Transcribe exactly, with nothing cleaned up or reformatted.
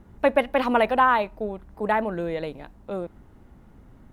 ไปไปไปทำอะไรก็ได้กูกูได้หมดเลยอะไรอย่างเงี้ยเออ